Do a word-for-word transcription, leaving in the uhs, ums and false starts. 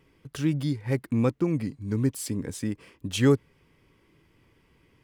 ꯇ꯭ꯔꯤꯒꯤ ꯍꯦꯛ ꯃꯇꯨꯡꯒꯤ ꯅꯨꯃꯤꯠꯁꯤꯡ ꯑꯁꯤ ꯖꯤꯌꯣ